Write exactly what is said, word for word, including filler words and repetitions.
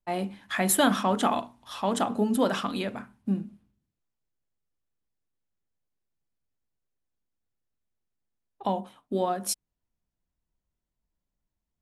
还还算好找好找工作的行业吧。嗯。哦，我